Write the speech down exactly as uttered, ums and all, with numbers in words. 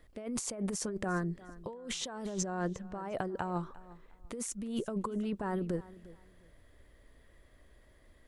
Then said the Sultan, O Shahrazad, by Allah, this be a goodly parable.